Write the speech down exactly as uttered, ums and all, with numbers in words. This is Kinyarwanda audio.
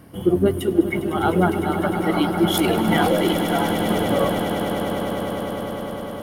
Igikorwa cyo gupima abana batarengeje imyaka itanu